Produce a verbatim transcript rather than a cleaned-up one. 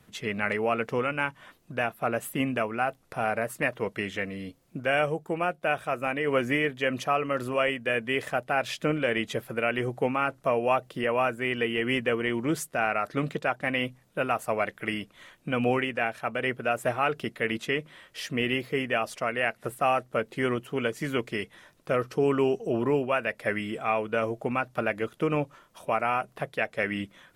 چې نړیواله ټولنه د فلسطین دولت په رسمیت وپیژني. د حکومت د خزانه وزیر جیم چالمرز وايي د دې خطر شتون لري چې فدرالي حکومت په واک کې یوازې له یوې دورې وروسته راتلونکي ټاکنې له لاسه ورکړي. نوموړي د خبرې په داسې حال کې کړي چې شمیرې ښیي د استرالیا اقتصاد په تیرو څو لسیزو کې تر ټولو ورو وده کوي او د حکومت په لګښتونو خورا تکیه کوي.